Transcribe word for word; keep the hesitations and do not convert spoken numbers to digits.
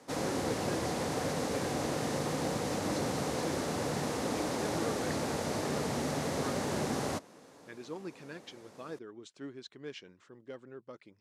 And his only connection with either was through his commission from Governor Buckingham.